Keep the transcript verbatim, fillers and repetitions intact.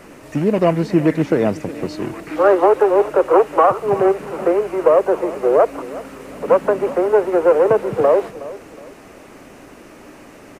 diskutieren oder haben Sie es hier wirklich schon ernsthaft versucht? Ja, ich wollte jetzt den Druck machen, um eben zu sehen, wie weit das ist wert. Und habe dann gesehen, dass ich also relativ leicht